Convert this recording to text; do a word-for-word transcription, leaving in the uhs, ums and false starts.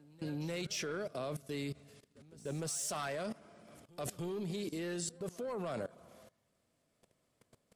nature of the, the Messiah, of whom he is the forerunner.